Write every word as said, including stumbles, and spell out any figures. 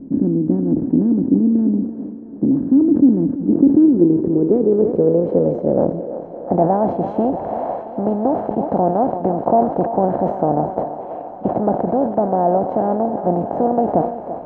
איך למידה והבחינה מתאימים לנו, ולאחר מכן להצדיק אותם ולהתמודד עם הטיעונים שמסביבם. הדבר השישי, מינוף יתרונות במקום תיקון חסרונות. התמקדות במעלות שלנו וניצול מיטב